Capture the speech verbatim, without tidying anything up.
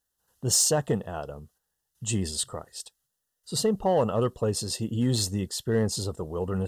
the second Adam, Jesus Christ. So Saint Paul in other places, he uses the experiences of the wilderness